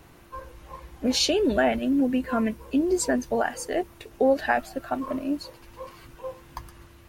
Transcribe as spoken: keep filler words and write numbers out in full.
Machine learning will become an indispensable asset to all types of companies.